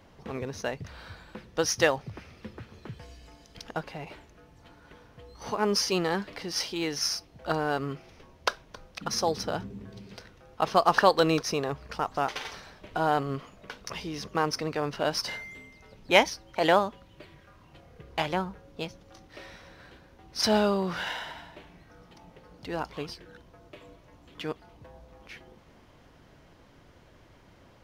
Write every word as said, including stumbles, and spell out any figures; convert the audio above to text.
I'm gonna say. But still. Okay. Juan Cena, because he is um, assaulter. I felt I felt the need, Cena. Clap that. Um, he's man's gonna go in first. Yes. Hello. Hello. Yes. So, do that, please. Do you,